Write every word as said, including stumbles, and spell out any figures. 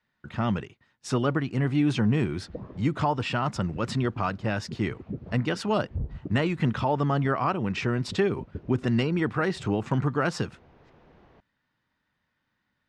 comedy, celebrity interviews, or news, you call the shots on what's in your podcast queue. And guess what? Now you can call them on your auto insurance too with the Name Your Price tool from Progressive.